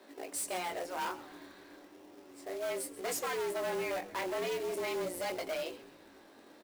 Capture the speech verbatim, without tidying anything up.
like scanned as well. So his, this one is the one who, I believe his name is Zebedee.